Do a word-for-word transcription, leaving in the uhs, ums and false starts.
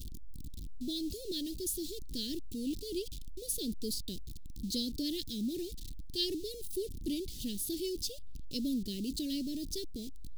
ବନ୍ଧୁମାନଙ୍କ ସହ car pool କରି ମୁଁ ସନ୍ତୁଷ୍ଟ, ଯଦ୍ୱାରା ଆମର କାର୍ବନ ଫୁଟପ୍ରିଣ୍ଟ ହ୍ରାସ ହେଉଛି ଏବଂ ଗାଡ଼ି ଚଳାଇବାର ଚାପ